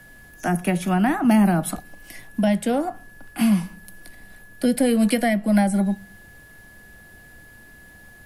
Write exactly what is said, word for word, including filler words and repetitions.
तथ क्या वन मेहराब सा बचो तुम थो किताब को नजर